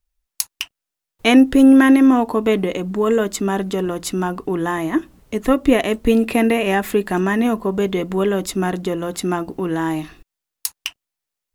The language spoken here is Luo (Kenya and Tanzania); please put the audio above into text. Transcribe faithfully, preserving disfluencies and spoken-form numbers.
En piny mane ma ok obedo e bwo loch mar joloch mag Ulaya? Ethiopia e piny kende e Afrika mane ok obedo e bwo loch mar joloch mag Ulaya.